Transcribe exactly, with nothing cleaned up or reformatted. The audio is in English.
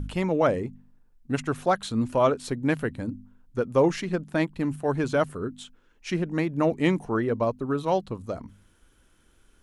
came away, Mister Flexen thought it significant that though she had thanked him for his efforts, she had made no inquiry about the result of them.